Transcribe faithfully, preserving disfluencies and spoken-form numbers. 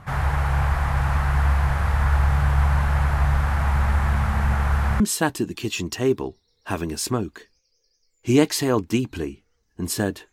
Tim sat at the kitchen table, having a smoke. He exhaled deeply and said,